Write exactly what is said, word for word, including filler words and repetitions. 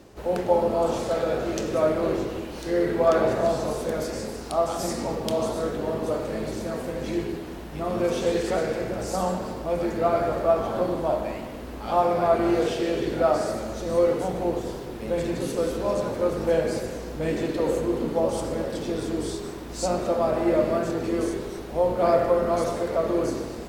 O pão nosso cada dia nos dai hoje, perdoai as nossas ofensas, assim como nós perdoamos a quem nos tem ofendido. Não deixeis cair em tentação, mas livrai-nos de todo mal. Ave Maria, cheia de graça, o Senhor é convosco. Bendita sois vós entre as mulheres, bendito é o fruto do vosso ventre, Jesus. Santa Maria, Mãe de Deus, rogai por nós, pecadores,